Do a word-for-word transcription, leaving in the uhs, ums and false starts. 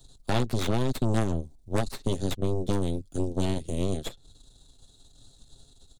I desire to know what he has been doing and where he is.